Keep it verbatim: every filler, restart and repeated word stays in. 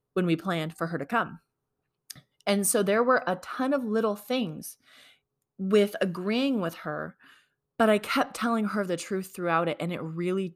when we planned for her to come. And so there were a ton of little things with agreeing with her, but I kept telling her the truth throughout it, and it really